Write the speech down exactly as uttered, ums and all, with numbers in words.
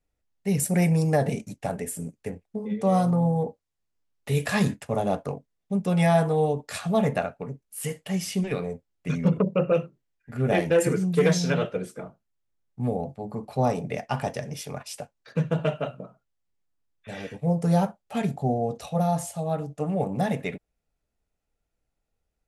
で、それみんなで行ったんです。でも、本当あええの、でかい虎だと、本当にあの、噛まれたらこれ絶対死ぬよねっていうぐらえ、い、大丈夫です。全怪我しなかっ然、たですか？ もう僕怖いんで赤ちゃんにしました。なので、本当やっぱりこう、虎触るともう慣れてる